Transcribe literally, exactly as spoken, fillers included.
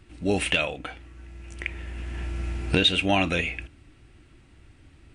Wolf Dog. This is one of the